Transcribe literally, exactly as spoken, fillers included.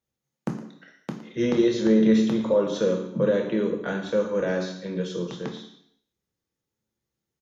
He is variously called Sir Horatio and Sir Horace in the sources.